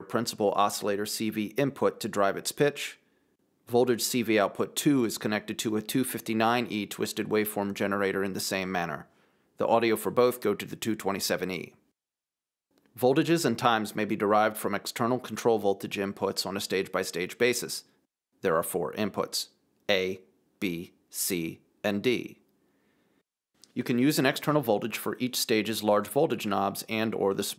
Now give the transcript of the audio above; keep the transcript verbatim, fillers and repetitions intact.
principal oscillator C V input to drive its pitch. Voltage C V output two is connected to a two fifty-nine E twisted waveform generator in the same manner. The audio for both go to the two twenty-seven E. Voltages and times may be derived from external control voltage inputs on a stage-by-stage basis. There are four inputs: A, B, C, and D. You can use an external voltage for each stage's large voltage knobs and or the